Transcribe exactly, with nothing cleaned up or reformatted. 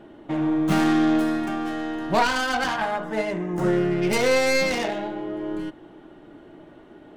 while I've been waiting.